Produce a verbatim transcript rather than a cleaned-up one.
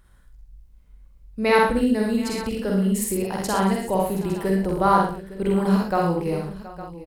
ਮੈਂ ਆਪਣੀ ਨਵੀਂ ਚਿੱਟੀ ਕਮੀਜ਼ 'ਤੇ ਅਚਾਨਕ ਕੌਫ਼ੀ ਡਿੱਗਣ ਤੋਂ ਬਾਅਦ ਰੋਣ ਹੱਕਾ ਹੋ ਗਿਆ।